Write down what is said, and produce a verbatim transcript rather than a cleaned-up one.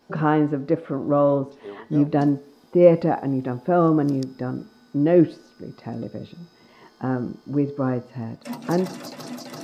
kinds of different roles. And you've done theatre and you've done film and you've done noticeably television um, with Brideshead. And